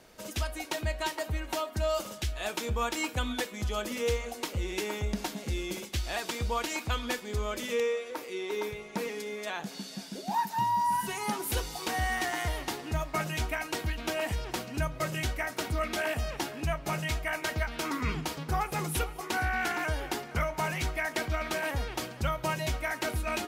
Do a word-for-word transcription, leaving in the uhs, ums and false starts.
This party they make and they feel for flow. Everybody come make we jolly, eh, eh, eh. Everybody come make we rolly, eh, eh, eh. Same Superman. Nobody can beat me. Nobody can control me. Nobody can get mm. Cause I'm a Superman. Nobody can control me. Nobody can control me.